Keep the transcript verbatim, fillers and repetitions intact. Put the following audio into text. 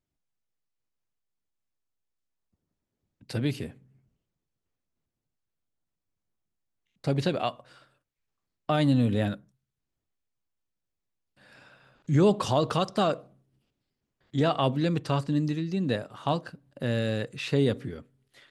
Tabii ki. Tabii tabii. A- aynen öyle yani. Yok, halk hatta, ya Abdülhamit tahttan indirildiğinde halk e, şey yapıyor.